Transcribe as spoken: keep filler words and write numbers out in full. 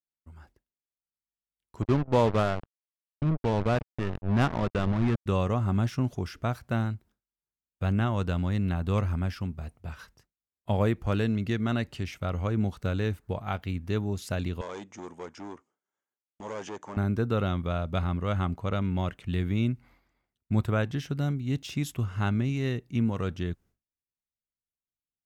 اومد. کدوم باور؟ این باور که نه آدمای دارا همشون خوشبختن و نه آدمای ندار همشون بدبخت. آقای پالن میگه من از کشورهای مختلف با عقیده و سلیقه‌های جور و جور مراجعه کننده دارم و به همراه همکارم مارک لوین متوجه شدم یه چیز تو همه این مراجعه